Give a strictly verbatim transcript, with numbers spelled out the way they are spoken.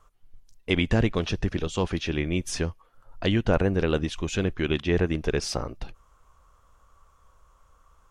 Evitare i concetti filosofici all'inizio aiuta a rendere la discussione più leggera ed interessante.